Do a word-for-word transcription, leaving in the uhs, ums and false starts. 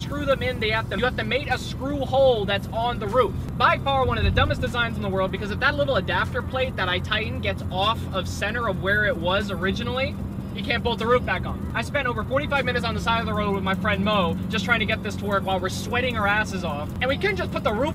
screw them in, they have to, you have to mate a screw hole that's on the roof. By far one of the dumbest designs in the world, because if that little adapter plate that I tightened gets off of center of where it was originally, you can't bolt the roof back on. I spent over forty-five minutes on the side of the road with my friend Mo, just trying to get this to work while we're sweating our asses off. And we couldn't just put the roof